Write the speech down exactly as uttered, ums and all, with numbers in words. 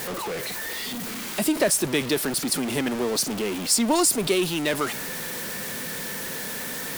real quick. I think that's the big difference between him and Willis McGahee. See, Willis McGahee never...